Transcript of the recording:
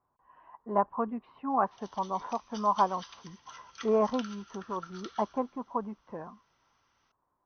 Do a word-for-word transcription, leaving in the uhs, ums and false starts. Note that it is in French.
La production a cependant fortement ralenti et est réduite aujourd'hui à quelques producteurs.